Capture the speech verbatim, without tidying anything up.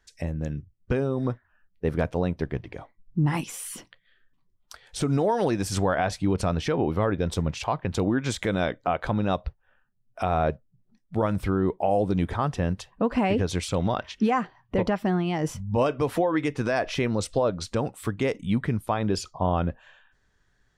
And then boom, they've got the link. They're good to go. Nice. So normally this is where I ask you what's on the show, but we've already done so much talking. So we're just going to, uh, coming up, uh, run through all the new content. Okay. Because there's so much. Yeah, there but, definitely is. But before we get to that, shameless plugs, don't forget you can find us on